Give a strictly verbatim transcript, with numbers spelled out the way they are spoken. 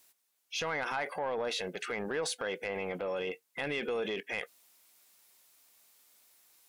showing a high correlation between real spray painting ability and the ability to paint.